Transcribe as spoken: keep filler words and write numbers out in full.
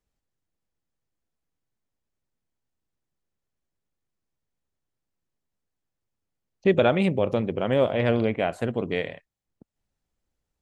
Sí, para mí es importante, para mí es algo que hay que hacer porque